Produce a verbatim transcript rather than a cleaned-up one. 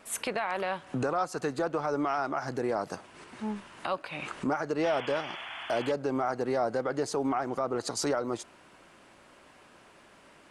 كذا على دراسة الجدوى. هذا مع معهد ريادة. مم. اوكي. معهد ريادة اقدم معهد ريادة، بعدين اسوي معي مقابلة شخصية على المشروع.